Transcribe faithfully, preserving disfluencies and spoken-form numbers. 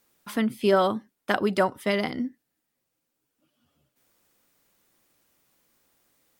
often feel that we don't fit in.